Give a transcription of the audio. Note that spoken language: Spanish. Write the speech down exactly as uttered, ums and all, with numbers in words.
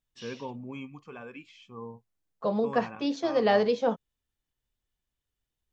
Se ve como muy mucho ladrillo, Como un toda castillo de anaranjado. ladrillos